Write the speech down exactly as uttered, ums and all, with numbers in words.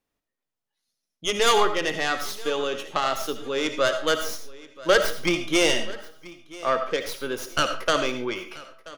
You know we're going to have spillage possibly, but let's let's begin our picks for this upcoming week.